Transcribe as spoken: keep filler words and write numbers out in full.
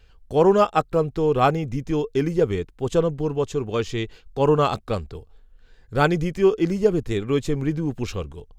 corona আক্রান্ত রানি দ্বিতীয় Elizabeth পঁচানব্বই বছর বয়সে করোনা আক্রান্ত৷ রানি দ্বিতীয় এলিজাবেথের রয়েছে মৃদু উপসর্গ৷